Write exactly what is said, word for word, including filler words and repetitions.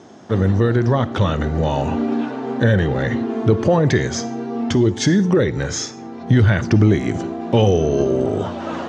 of inverted rock climbing wall. Anyway, the point is, to achieve greatness, you have to believe. Oh.